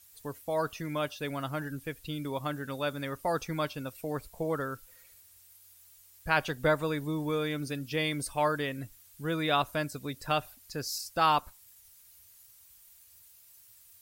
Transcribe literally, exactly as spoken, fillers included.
were far too much. They went one fifteen to one eleven. They were far too much in the fourth quarter. Patrick Beverley, Lou Williams, and James Harden really offensively tough to stop.